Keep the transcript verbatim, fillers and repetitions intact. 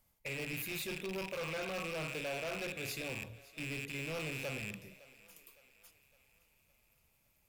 El edificio tuvo problemas durante la Gran Depresión y declinó lentamente.